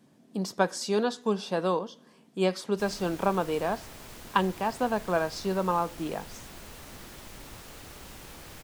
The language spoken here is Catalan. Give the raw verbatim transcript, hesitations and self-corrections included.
Inspecciona escorxadors i explotacions ramaderes en cas de declaració de malalties.